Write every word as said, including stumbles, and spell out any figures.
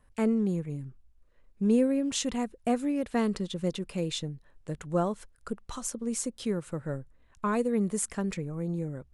and Miriam. Miriam should have every advantage of education that wealth could possibly secure for her, either in this country or in Europe.